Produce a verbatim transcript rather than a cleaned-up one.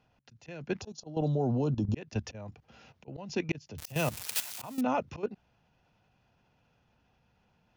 to temp. It takes a little more wood to get to temp, but once it gets to temp, I'm not putting